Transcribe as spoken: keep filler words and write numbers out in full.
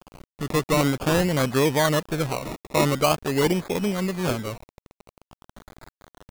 We hooked on the train and I drove on up to the house. Found the doctor waiting for me on the veranda.